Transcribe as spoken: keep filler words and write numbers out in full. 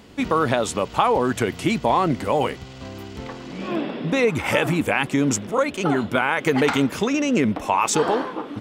Sweeper has the power to keep on going. Big, heavy vacuums breaking your back and making cleaning impossible?